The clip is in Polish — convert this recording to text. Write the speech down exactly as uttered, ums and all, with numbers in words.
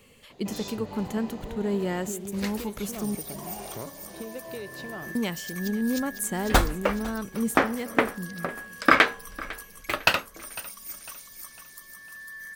I do takiego kontentu, który jest, no po prostu nie się, nie, nie ma celu, nie ma, nie spełnia tych